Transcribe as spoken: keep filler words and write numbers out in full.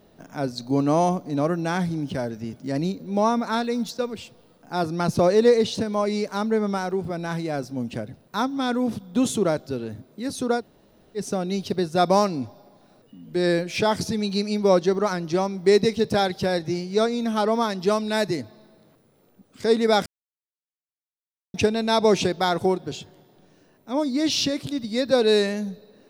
از گناه اینا رو نهی می‌کردید. یعنی ما هم اهل این چیزا باشیم. از مسائل اجتماعی امر به معروف و نهی از منکر. امر معروف دو صورت داره. یه صورت لسانی که به زبان به شخصی میگیم این واجب رو انجام بده که ترک کردی، یا این حرام انجام نده. خیلی وقت ممکنه نباشه، برخورد بشه. اما یه شکلی دیگه داره